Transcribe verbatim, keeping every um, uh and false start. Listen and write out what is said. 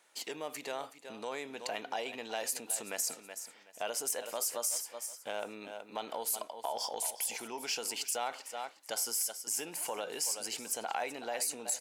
dich immer wieder neu mit deinen eigenen Leistungen zu messen. Ja, das ist etwas, was ähm, man aus, auch aus psychologischer Sicht sagt, dass es sinnvoller ist, sich mit seiner eigenen Leistung zu